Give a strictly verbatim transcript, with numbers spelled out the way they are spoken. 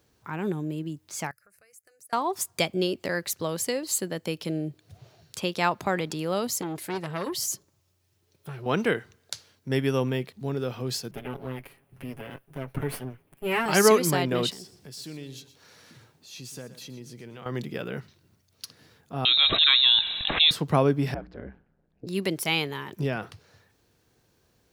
I don't know, maybe sacrifice themselves, detonate their explosives so that they can take out part of Delos and free the hosts? I wonder. Maybe they'll make one of the hosts that they don't like be that, that person. Yeah, I wrote in my notes mission. As soon as she said she needs to get an army together. Uh, this will probably be Hector. You've been saying that. Yeah.